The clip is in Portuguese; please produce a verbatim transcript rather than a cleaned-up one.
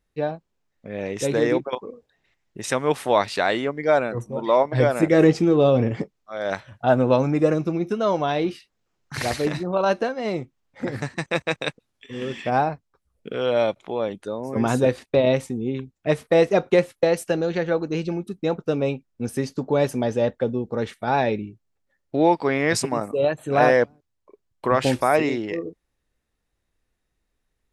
Já, É, esse já daí é o joguei. meu, esse é o meu forte. Aí eu me Eu garanto. No posso- LoL eu me Aí tu se garanto. garante no LoL, né? É. Ah, no LoL não me garanto muito não, mas dá pra desenrolar também. Eu, tá? É, pô, então Sou mais do isso. F P S mesmo. F P S, é porque F P S também eu já jogo desde muito tempo também. Não sei se tu conhece, mas é a época do Crossfire, Pô, conheço, aquele mano. C S lá, É, um ponto seis. Crossfire.